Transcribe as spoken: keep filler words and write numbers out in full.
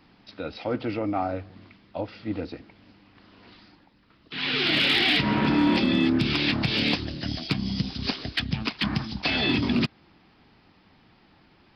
Das Heute-Journal. Auf Wiedersehen.